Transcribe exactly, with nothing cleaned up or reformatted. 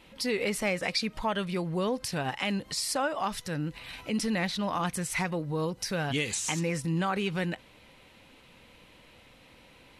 to S A is actually part of your world tour, and so often international artists have a world tour, yes, and there's not even